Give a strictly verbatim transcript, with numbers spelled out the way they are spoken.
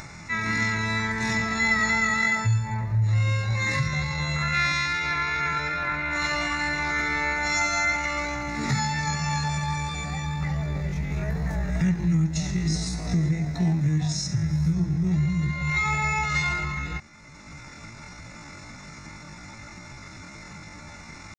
Anoche estuve conversando